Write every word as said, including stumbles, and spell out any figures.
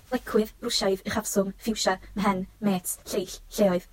Lecwydd, Rwsiaidd, Uchafswm, Ffiwsia, Mhen, Met, Lleill, Lleoedd.